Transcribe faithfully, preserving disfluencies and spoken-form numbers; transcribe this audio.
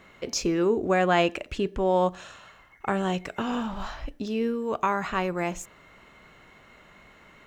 too, where like people are like, oh, you are high risk.